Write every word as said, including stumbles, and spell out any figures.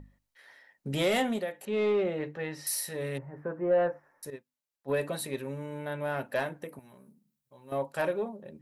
Bien, mira que pues eh, estos días eh, pude conseguir una nueva vacante, como un nuevo cargo.